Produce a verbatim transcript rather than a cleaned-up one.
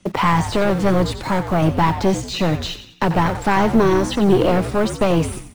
The pastor of Village Parkway Baptist Church, about five miles from the Air Force Base,